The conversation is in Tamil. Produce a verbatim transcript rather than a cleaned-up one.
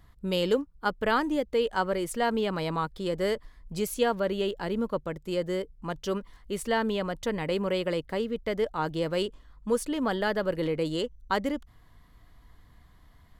மேலும், அப்பிராந்தியத்தை அவர் இஸ்லாமியமயமாக்கியது, ஜிஸ்யா வரியை அறிமுகப்படுத்தியது மற்றும் இஸ்லாமியமற்ற நடைமுறைகளைக் கைவிட்டது ஆகியவை முஸ்லிமல்லாதவர்களிடையே அதிருப்.